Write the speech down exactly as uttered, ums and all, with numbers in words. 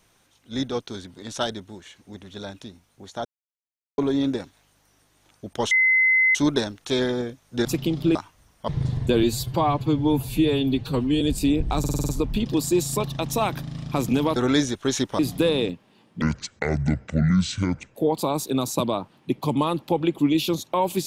lead us to inside the bush with vigilante. We start following them. We pursue them till they taking place. There is palpable fear in the community as the people say such attack has never released the principal. Is there. At the police headquarters in Asaba, the command public relations officer